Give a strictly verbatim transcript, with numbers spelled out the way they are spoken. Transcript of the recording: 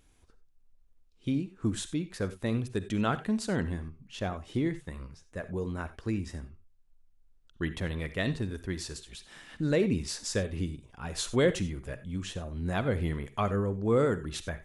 He who speaks of things that do not concern him shall hear things that will not please him. Returning again to the three sisters, "Ladies," said he, "I swear to you that you shall never hear me utter a word respecting